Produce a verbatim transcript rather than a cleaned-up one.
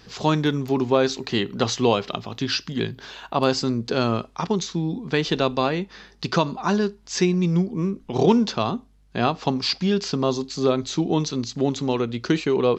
Freundinnen, wo du weißt, okay, das läuft einfach, die spielen. Aber es sind äh, ab und zu welche dabei, die kommen alle zehn Minuten runter, ja, vom Spielzimmer sozusagen zu uns ins Wohnzimmer oder die Küche oder